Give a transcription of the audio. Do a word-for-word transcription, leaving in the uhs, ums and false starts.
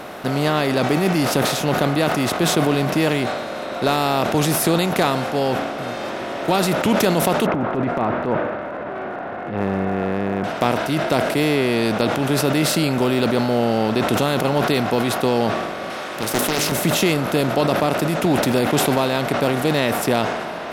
La Mihai, la Benediccia, si sono cambiati spesso e volentieri la posizione in campo, quasi tutti hanno fatto tutto di fatto. Eh, partita che dal punto di vista dei singoli, l'abbiamo detto già nel primo tempo, ha visto prestazione sufficiente un po' da parte di tutti, questo vale anche per il Venezia.